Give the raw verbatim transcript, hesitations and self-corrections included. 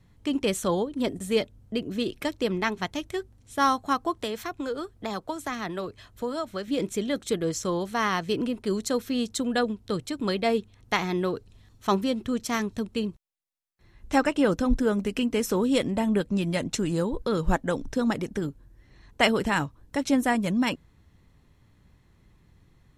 Kinh tế số nhận diện, định vị các tiềm năng và thách thức do Khoa Quốc tế Pháp ngữ, Đại học Quốc gia Hà Nội phối hợp với Viện Chiến lược chuyển đổi số và Viện Nghiên cứu Châu Phi Trung Đông tổ chức mới đây tại Hà Nội. Phóng viên Thu Trang thông tin. Theo cách hiểu thông thường thì kinh tế số hiện đang được nhìn nhận chủ yếu ở hoạt động thương mại điện tử. Tại hội thảo, các chuyên gia nhấn mạnh